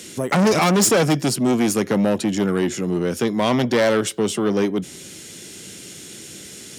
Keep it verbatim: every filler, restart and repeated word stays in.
Like, I think, honestly, I think this movie is like a multi-generational movie. I think mom and dad are supposed to relate with